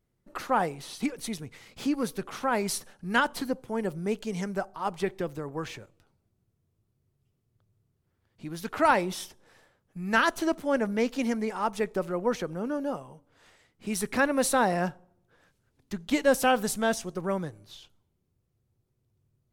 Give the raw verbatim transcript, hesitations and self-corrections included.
Christ, he, excuse me, he was the Christ, not to the point of making him the object of their worship. He was the Christ, not to the point of making him the object of their worship. No, no, no. He's the kind of Messiah to get us out of this mess with the Romans.